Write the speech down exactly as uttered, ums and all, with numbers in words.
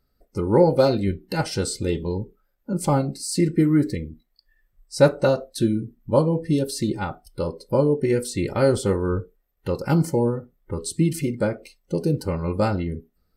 the raw value dashes label and find C D P routing. Set that to vagopfcapp.vagopfcioserver.m four.speedfeedback.internal value.